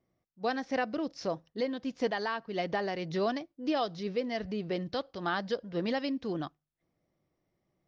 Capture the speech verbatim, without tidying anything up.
Buonasera Abruzzo, le notizie dall'Aquila e dalla regione di oggi venerdì ventotto maggio duemilaventuno.